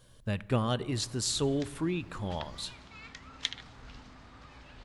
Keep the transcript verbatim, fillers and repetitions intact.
that God is the sole free cause,